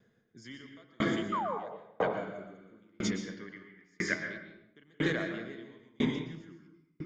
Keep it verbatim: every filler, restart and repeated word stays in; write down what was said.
Sviluppato in Finlandia da poco con alcuni ricercatori universitari, permetterà di avere movimenti più fluidi.